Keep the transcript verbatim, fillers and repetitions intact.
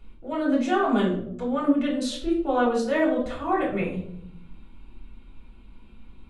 One of the gentlemen, the one who didn't speak while I was there, looked hard at me.